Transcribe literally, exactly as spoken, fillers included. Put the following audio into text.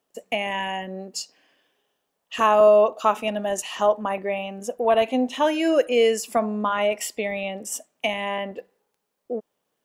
and how coffee enemas help migraines. What I can tell you is from my experience and